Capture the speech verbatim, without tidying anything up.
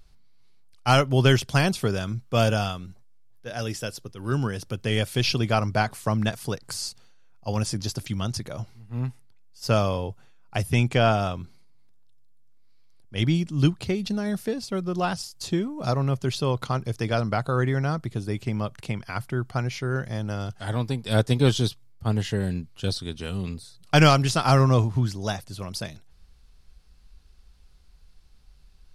I, well, there's plans for them, but um, at least that's what the rumor is. But they officially got them back from Netflix. I want to say just a few months ago. Mm-hmm. So I think um, maybe Luke Cage and Iron Fist are the last two. I don't know if they're still con- if they got them back already or not, because they came up came after Punisher and. Uh, I don't think I think it was just Punisher and Jessica Jones. I know. I'm just. Not, I don't know who's left. Is what I'm saying.